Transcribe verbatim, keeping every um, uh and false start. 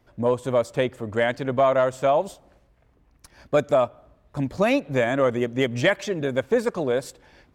most of us take for granted about ourselves. But the complaint then, or the, the objection to the physicalist,